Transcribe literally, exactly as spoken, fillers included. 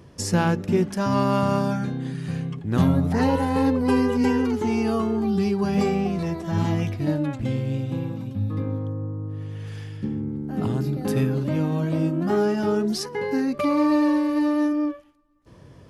Sad guitar, know that I'm with you the only way that I can be, until you're in my arms again.